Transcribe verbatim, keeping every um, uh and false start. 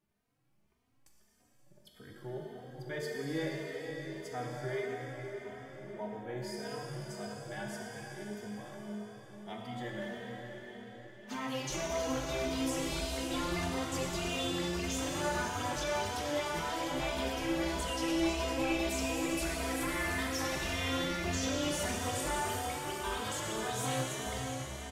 That's pretty cool. That's basically it. It's how to create a wobble bass sound. It's like a massive Ableton button. I'm D J Man. Have you trouble with your music? You don't know what to do with your solo project. You know how to make it do what to do. And then it's you turn your phone upside down. Show you some stuff. All the school results.